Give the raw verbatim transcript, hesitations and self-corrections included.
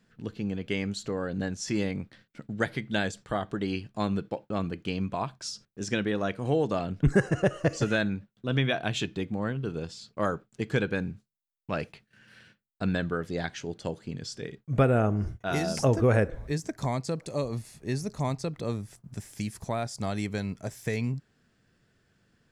looking in a game store and then seeing recognized property on the on the game box is going to be like, hold on. So then let me, I should dig more into this. Or it could have been like a member of the actual Tolkien estate. But um, uh, oh, the, go ahead. Is the concept of is the concept of the thief class not even a thing